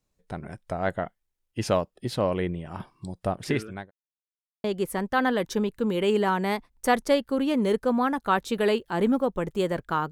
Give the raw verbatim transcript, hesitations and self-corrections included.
että aika iso, iso linjaa, mutta siisti näkö. நாயகி சந்தானலட்சுமிக்கும் இடையிலான சர்ச்சைக்குரிய நெருக்கமான காட்சிகளை அறிமுகப்படுத்தியதற்காக